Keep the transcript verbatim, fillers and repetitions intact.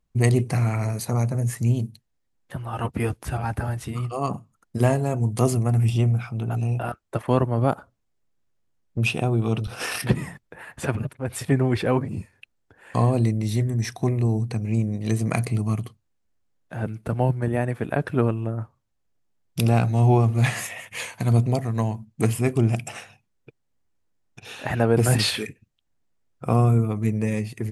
بقالي بتاع سبع تمن سنين. يا نهار ابيض، سبع تمن سنين. اه، لا لا، منتظم انا في الجيم الحمد لله. ده انت فورمه بقى. مش قوي برضه. سبع تمن سنين ومش قوي. اه، لان الجيم مش كله تمرين، لازم اكل برضه. انت مهمل يعني في الاكل ولا؟ لا، ما هو ب... انا بتمرن اه بس اكل لا. احنا بس بننش. اه، ما بيناش.